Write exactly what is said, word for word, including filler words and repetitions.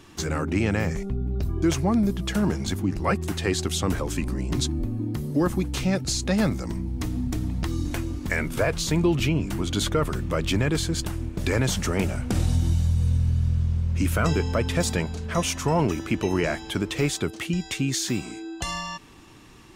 in our D N A. There's one that determines if we like the taste of some healthy greens or if we can't stand them. And that single gene was discovered by geneticist Dennis Drena. He found it by testing how strongly people react to the taste of P T C.